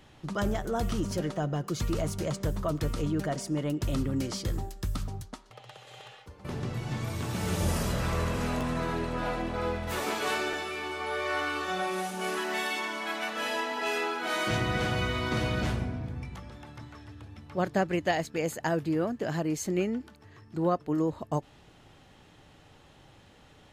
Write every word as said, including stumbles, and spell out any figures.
Banyak lagi cerita bagus di sbs.com.au garis miring Indonesian. Warta berita S B S Audio untuk hari Senin dua puluh Oktober.